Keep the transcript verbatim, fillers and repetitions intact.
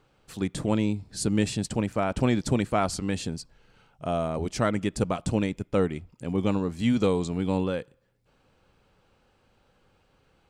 hopefully twenty submissions, twenty-five, twenty to twenty-five submissions. Uh, we're trying to get to about twenty-eight to thirty, and we're going to review those, and we're going to let